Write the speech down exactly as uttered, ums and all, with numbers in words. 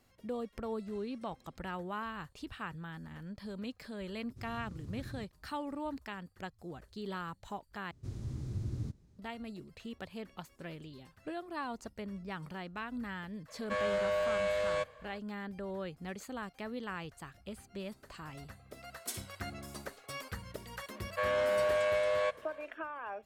โดยโปรยุ้ยบอกกับเราว่าที่ผ่านมานั้นเธอไม่เคยเล่นกล้ามหรือไม่เคยเข้าร่วมการประกวดกีฬาเพาะกายได้มาอยู่ที่ประเทศออสเตรเลียเรื่องราวจะเป็นอย่างไรบ้างนั้นเชิญไปรับฟังค่ะรายงานโดยนริศราแก้ววิไลจาก เอส บี เอส ไทยสวัสดีค่ะ